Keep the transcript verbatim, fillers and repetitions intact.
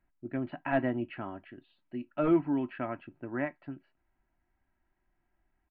we're going to add any charges. The overall charge of the reactant